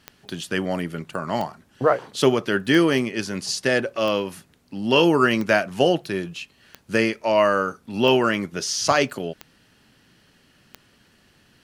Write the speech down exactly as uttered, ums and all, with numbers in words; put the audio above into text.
they won't even turn on. Right. So what they're doing is instead of lowering that voltage, they are lowering the cycle.